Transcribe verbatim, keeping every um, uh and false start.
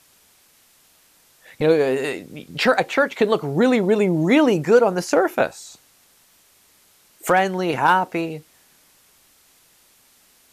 You know, a church can look really, really, really good on the surface. Friendly, happy.